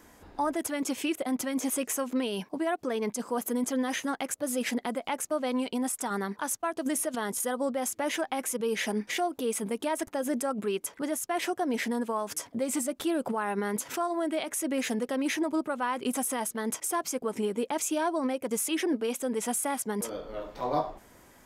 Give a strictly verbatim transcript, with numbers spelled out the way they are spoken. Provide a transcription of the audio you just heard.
On the twenty-fifth and twenty-sixth of May, we are planning to host an international exposition at the Expo venue in Astana. As part of this event, there will be a special exhibition showcasing the Kazakh Tazy dog breed, with a special commission involved. This is a key requirement. Following the exhibition, the commission will provide its assessment. Subsequently, the F C I will make a decision based on this assessment.